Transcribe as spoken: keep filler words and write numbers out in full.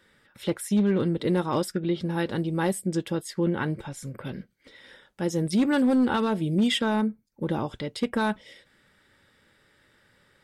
flexibel und mit innerer Ausgeglichenheit an die meisten Situationen anpassen können. Bei sensiblen Hunden aber, wie Misha oder auch der Ticker,